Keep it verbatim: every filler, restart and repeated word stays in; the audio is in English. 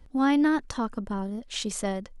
"Why not talk about it?" she said.